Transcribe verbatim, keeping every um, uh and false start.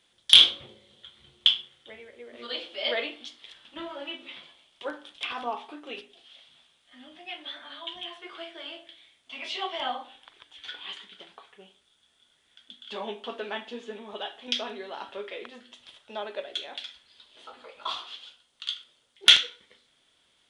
Ready, ready, ready. Will they fit? Ready? No, let me work tab off quickly. I don't think it, I don't think it has to be quickly. Take a chill pill. It has to be done quickly. Don't put the Mentos in while that thing's on your lap, okay? Just not a good idea. It's not going off.